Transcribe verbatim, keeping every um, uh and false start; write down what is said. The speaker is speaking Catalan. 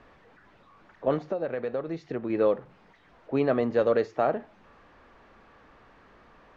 Consta de rebedor-distribuïdor, cuina-menjador estar?